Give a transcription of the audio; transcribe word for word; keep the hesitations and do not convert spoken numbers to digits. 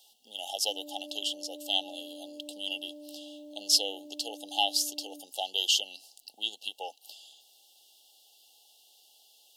you know, has other connotations like family and community. And so the Tillothan House, the Tillothan Foundation, we the people,